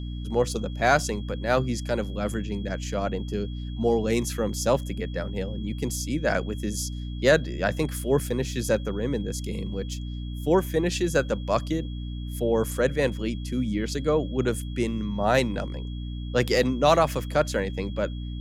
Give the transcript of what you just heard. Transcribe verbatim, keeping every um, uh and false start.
more so the passing, but now he's kind of leveraging that shot into more lanes for himself to get downhill. And you can see that with his, he had, I think, four finishes at the rim in this game, which four finishes at the bucket for Fred VanVleet two years ago would have been mind numbing. Like, and not off of cuts or anything, but